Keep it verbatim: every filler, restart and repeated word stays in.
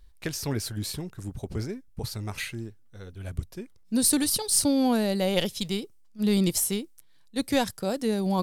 Quelles sont les solutions que vous proposez pour ce marché euh, de la beauté ? Nos solutions sont euh, la R F I D, le N F C, le Q R code euh, ou